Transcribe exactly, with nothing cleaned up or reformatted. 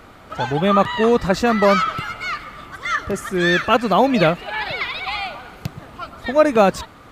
자, 몸에 맞고 다시 한번 패스 빠져나옵니다. 송아리가